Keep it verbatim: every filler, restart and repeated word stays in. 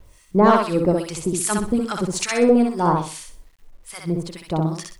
Now you're going to see something of Australian life, said Mister MacDonald.